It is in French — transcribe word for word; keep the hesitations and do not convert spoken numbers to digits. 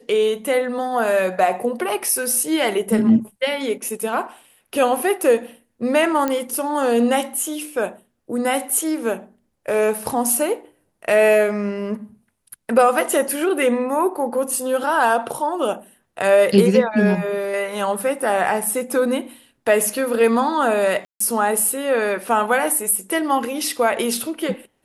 est tellement euh, bah, complexe aussi, elle est tellement Mhm. vieille, et cetera, qu'en fait, euh, même en étant euh, natif ou native euh, français, euh, bah, en fait, il y a toujours des mots qu'on continuera à apprendre euh, et, Exactement. euh, et en fait à, à s'étonner parce que vraiment, euh, ils sont assez... euh, Enfin voilà, c'est c'est tellement riche, quoi. Et je trouve que